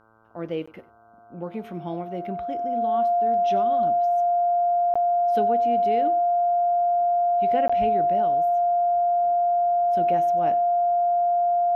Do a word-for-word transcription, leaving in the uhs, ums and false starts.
or they've working from home, or they've completely lost their jobs. So what do you do? You got to pay your bills. So guess what?